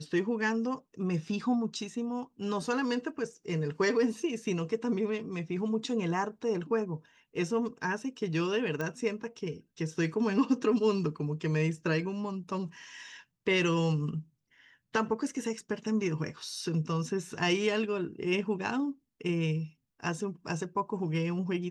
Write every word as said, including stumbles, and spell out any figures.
estoy jugando, me fijo muchísimo, no solamente pues en el juego en sí, sino que también me, me fijo mucho en el arte del juego. Eso hace que yo de verdad sienta que, que estoy como en otro mundo, como que me distraigo un montón, pero mm, tampoco es que sea experta en videojuegos. Entonces ahí algo he jugado. eh, hace, un- hace poco jugué un jueguito